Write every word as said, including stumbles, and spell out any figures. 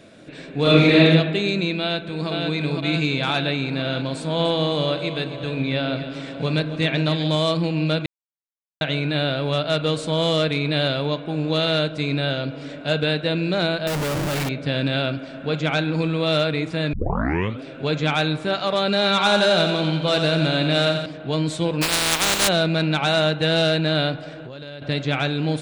ومن اليقين ما تهون به علينا مصائب الدنيا ومتعنا اللهم بأسماعنا وأبصارنا وقواتنا أبدا ما أبقيتنا واجعله الوارث واجعل ثأرنا على من ظلمنا وانصرنا على من عادانا ولا تجعل